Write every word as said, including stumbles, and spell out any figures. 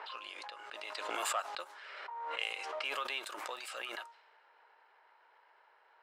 lo lievito, vedete come ho fatto, e tiro dentro un po' di farina